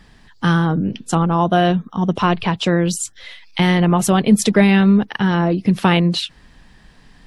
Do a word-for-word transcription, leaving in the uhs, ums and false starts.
Um, it's on all the, all the podcatchers, and I'm also on Instagram. Uh, you can find